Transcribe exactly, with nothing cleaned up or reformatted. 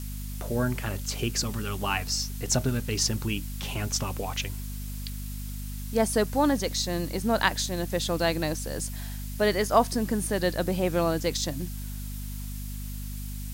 porn kind of takes over their lives. It's something that they simply can't stop watching. Yes, so porn addiction is not actually an official diagnosis, but it is often considered a behavioral addiction.